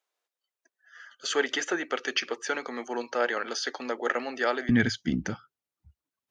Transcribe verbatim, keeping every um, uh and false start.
La sua richiesta di partecipazione come volontario nella seconda guerra mondiale viene respinta.